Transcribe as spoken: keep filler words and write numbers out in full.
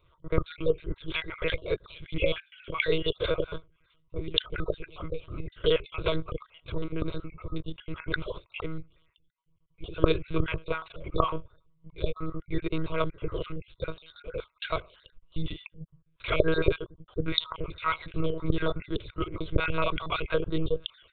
Und sozusagen als wir zwei wie das zusammen allein Positionen Medizinen aus dem Raum gesehen haben und dass die keine Probleme haben, wir würden nicht mehr haben, aber all Dinge